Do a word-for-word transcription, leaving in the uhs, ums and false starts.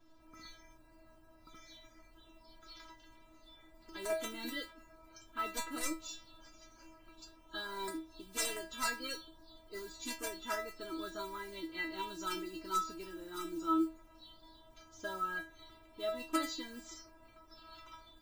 I recommend it. Hydro Coach. Um, you can get it at Target. It was cheaper at Target than it was online at, at Amazon, but you can also get it at Amazon. So, uh, if you have any questions,